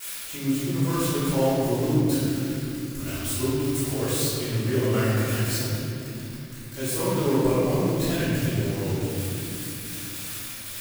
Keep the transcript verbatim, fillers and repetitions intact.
She was universally called the Loot, pronounced Loot, of course, in a real American accent, as though there were but one lieutenant in the world.